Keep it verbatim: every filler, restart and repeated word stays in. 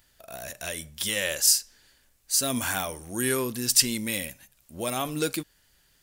I, I guess, somehow reel this team in. What I'm looking